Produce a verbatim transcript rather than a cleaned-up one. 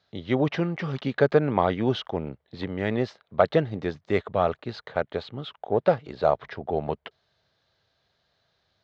یہِ وٕچھُن چھُ حٔقیٖقتن مایوٗس کُن زِ میٲنِس بچن ہٕنٛدِس دیکھ بھال کِس خرچس منٛز کوتاہ اضافہٕ چھُ گوٚومُت۔